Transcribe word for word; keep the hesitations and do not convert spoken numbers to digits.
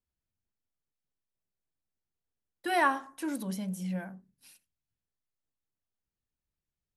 对啊，就是主线机器人儿。